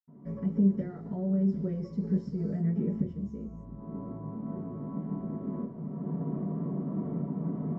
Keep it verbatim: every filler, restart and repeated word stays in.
I think there are always ways to pursue energy efficiency.